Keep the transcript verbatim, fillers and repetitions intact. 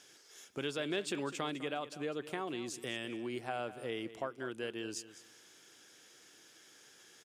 But as I mentioned, we're trying to get out to the other counties, and we have a partner that is